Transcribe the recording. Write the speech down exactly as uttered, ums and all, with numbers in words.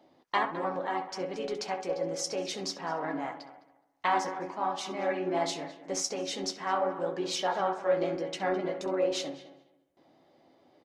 Abnormal activity detected in the station's power net. As a precautionary measure, the station's power will be shut off for an indeterminate duration.